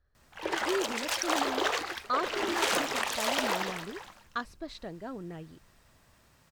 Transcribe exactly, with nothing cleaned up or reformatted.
ఈ విలక్షణమైన ఆచరణాత్మక స్థల నామాలు అస్పష్టంగా ఉన్నాయి.